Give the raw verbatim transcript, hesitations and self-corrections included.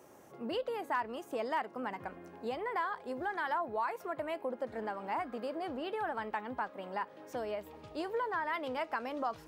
B T S armies எல்லாருக்கும் வணக்கம். என்னடா இவ்வளோ நாளாக வாய்ஸ் மட்டுமே கொடுத்துட்டு இருந்தவங்க திடீர்னு வீடியோவில் வந்துட்டாங்கன்னு பார்க்குறீங்களா? ஸோ எஸ், இவ்வளோ நாளாக நீங்கள் கமெண்ட் பாக்ஸ்